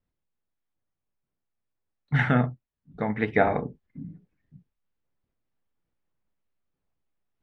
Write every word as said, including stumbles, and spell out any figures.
Complicado.